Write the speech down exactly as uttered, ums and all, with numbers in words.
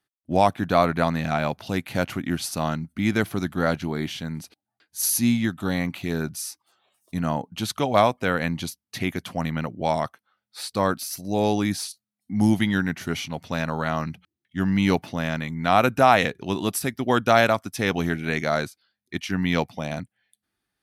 walk your daughter down the aisle, play catch with your son, be there for the graduations, see your grandkids, you know, just go out there and just take a twenty minute walk. Start slowly moving your nutritional plan around, your meal planning, not a diet. Let's take the word diet off the table here today, guys. It's your meal plan.